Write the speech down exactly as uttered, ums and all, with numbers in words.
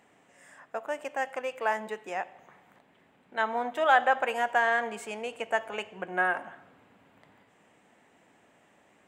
Oke, kita klik lanjut ya. Nah, muncul ada peringatan di sini, kita klik benar.